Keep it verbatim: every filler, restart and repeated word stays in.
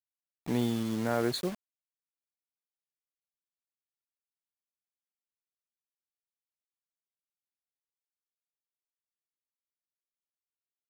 ni nada de eso.